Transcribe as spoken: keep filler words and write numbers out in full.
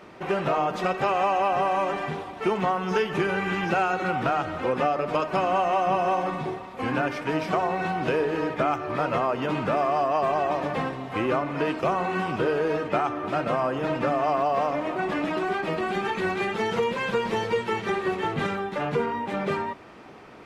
Aydına çatar, dumanlı günler mehvolar batar. Güneşli şanlı Bəhmen ayında, qiyamlı qanlı Bəhmen ayında.